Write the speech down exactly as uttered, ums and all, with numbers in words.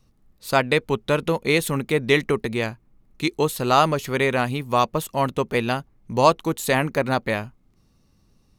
ਸਾਡੇ ਪੁੱਤਰ ਤੋਂ ਇਹ ਸੁਣ ਕੇ ਦਿਲ ਟੁੱਟ ਗਿਆ ਕਿ ਉਹ ਸਲਾਹ ਮਸ਼ਵਰੇ ਰਾਹੀਂ ਵਾਪਸ ਆਉਣ ਤੋਂ ਪਹਿਲਾਂ ਬਹੁਤ ਕੁੱਝ ਸਹਿਣ ਕਰਨਾ ਪਿਆ।